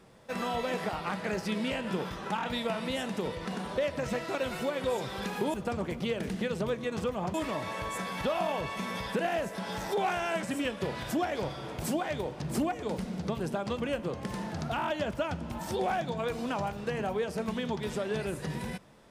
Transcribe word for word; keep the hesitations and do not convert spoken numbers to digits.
No oveja, a crecimiento, a avivamiento. Este sector en fuego. Uh, están los que quieren. Quiero saber quiénes son los. Uno, dos, tres. Crecimiento, fuego, fuego, fuego. ¿Dónde están? ¿Dónde hambrientos? Ah, ya están. Fuego. A ver, una bandera. Voy a hacer lo mismo que hizo ayer.